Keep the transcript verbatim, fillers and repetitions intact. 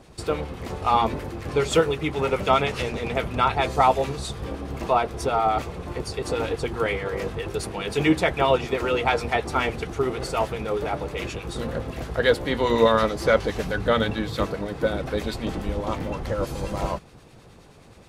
system. Um, there's certainly people that have done it and, and have not had problems, but uh, it's it's a it's a gray area at this point. It's a new technology that really hasn't had time to prove itself in those applications. Okay. I guess people who are on a septic, if they're gonna do something like that, they just need to be a lot more careful about